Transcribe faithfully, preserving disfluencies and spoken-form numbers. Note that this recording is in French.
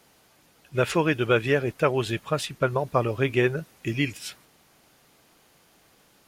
La forêt de Bavière est arrosée principalement par le Regen et l'Ilz.